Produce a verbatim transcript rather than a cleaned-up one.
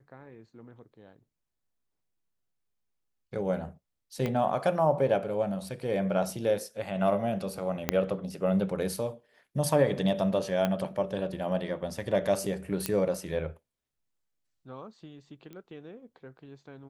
acá es lo mejor que hay. Qué bueno. Sí, no, acá no opera, pero bueno, sé que en Brasil es, es enorme, entonces bueno, invierto principalmente por eso. No sabía que tenía tanta llegada en otras partes de Latinoamérica, pensé que era casi exclusivo brasilero. No, sí, sí que lo tiene. Creo que ya está en